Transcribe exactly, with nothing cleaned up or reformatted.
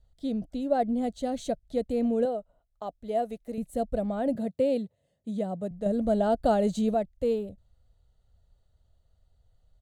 किंमती वाढण्याच्या शक्यतेमुळं आपल्या विक्रीचं प्रमाण घटेल याबद्दल मला काळजी वाटते.